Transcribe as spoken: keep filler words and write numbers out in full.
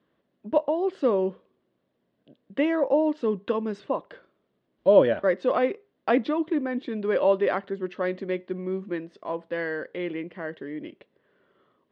But also, they're also dumb as fuck. Oh, yeah. Right, so I, I jokingly mentioned the way all the actors were trying to make the movements of their alien character unique.